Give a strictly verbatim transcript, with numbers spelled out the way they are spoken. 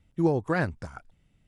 He will grant that.